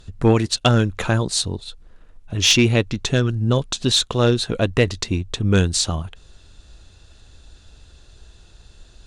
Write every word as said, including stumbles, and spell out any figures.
brought its own counsels, and she had determined not to disclose her identity to Mernside.